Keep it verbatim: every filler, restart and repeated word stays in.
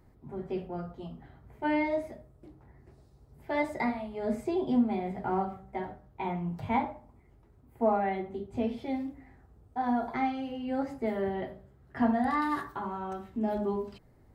we'll take working. First, first I'm using image of dog and cat for dictation. Uh, I use the camera of notebook.